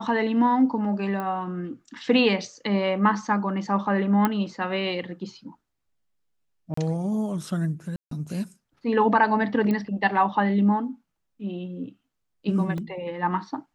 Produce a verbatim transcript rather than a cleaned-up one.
hoja de limón, como que lo um, fríes eh, masa con esa hoja de limón y sabe riquísimo. Oh, suena interesante. Sí, luego para comer te lo tienes que quitar la hoja del limón y, y comerte mm. la masa.